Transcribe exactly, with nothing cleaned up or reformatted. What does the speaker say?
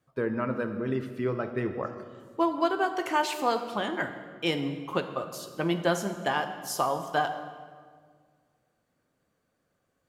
They're, none of them really feel like they work. Well, what about the cash flow planner in QuickBooks? I mean, doesn't that solve that